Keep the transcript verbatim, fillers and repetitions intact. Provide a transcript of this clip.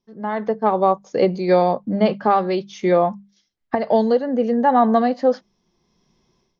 Nerede kahvaltı ediyor, ne kahve içiyor. Hani onların dilinden anlamaya çalışmak